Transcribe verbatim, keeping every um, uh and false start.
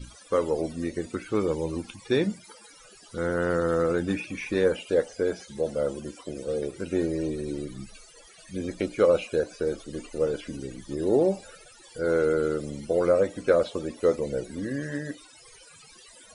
pas avoir oublié quelque chose avant de vous quitter. Euh, les fichiers H T Access, bon ben vous les trouverez, les, les écritures H T Access, vous les trouverez à la suite de la vidéo. Euh, bon, la récupération des codes, on a vu.